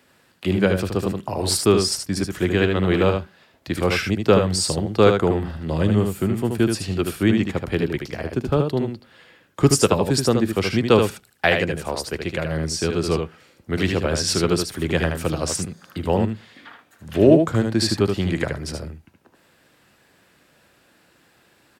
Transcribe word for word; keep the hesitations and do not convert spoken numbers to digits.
gehen wir einfach davon aus, dass diese Pflegerin Manuela die Frau Schmitter am Sonntag um neun Uhr fünfundvierzig in der Früh in die Kapelle begleitet hat und kurz darauf ist dann die Frau Schmitter auf eigene Faust weggegangen. Sie hat also möglicherweise sogar das Pflegeheim verlassen. Yvonne, wo könnte sie dorthin gegangen sein?